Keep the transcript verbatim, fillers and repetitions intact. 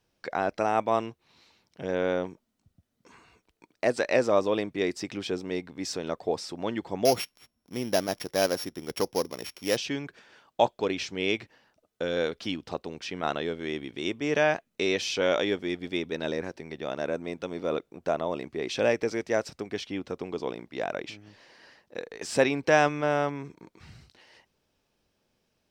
általában. Ez, ez az olimpiai ciklus, ez még viszonylag hosszú. Mondjuk, ha most minden meccset elveszítünk a csoportban és kiesünk, akkor is még ö, kijuthatunk simán a jövő évi vé bé-re, és a jövő évi vé bén elérhetünk egy olyan eredményt, amivel utána olimpiai selejtezőt játszhatunk, és kijuthatunk az olimpiára is. Mm. Szerintem